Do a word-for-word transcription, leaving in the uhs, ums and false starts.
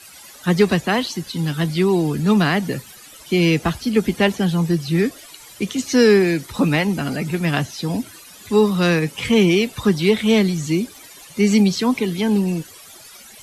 Radio Passage, c'est une radio nomade qui est partie de l'hôpital Saint-Jean-de-Dieu et qui se promène dans l'agglomération pour créer, produire, réaliser des émissions qu'elle vient nous